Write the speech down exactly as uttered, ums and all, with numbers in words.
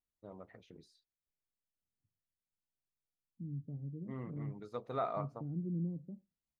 لا ما لحقش لسه. امم صح كده امم أمم، خلاص. بالظبط، لا اه بس صح. عندي نيمار صح.